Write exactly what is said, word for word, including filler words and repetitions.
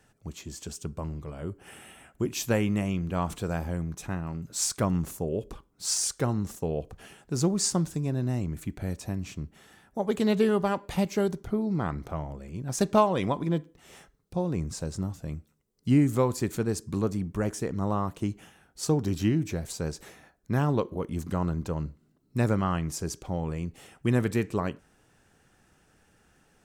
which is just a bungalow, which they named after their hometown, Scunthorpe. Scunthorpe. There's always something in a name if you pay attention. What are we going to do about Pedro the Pool Man, Pauline? I said, Pauline, what are we going to... Pauline says nothing. You voted for this bloody Brexit malarkey. So did you, Jeff says. Now look what you've gone and done. Never mind, says Pauline. We never did like...